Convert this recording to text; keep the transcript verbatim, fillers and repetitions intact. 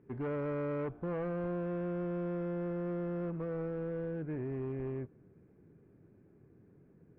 ग प म रे